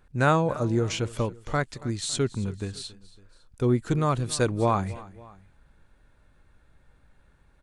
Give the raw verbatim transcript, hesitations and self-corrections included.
Now Alyosha felt practically certain of this, though he could not have said why.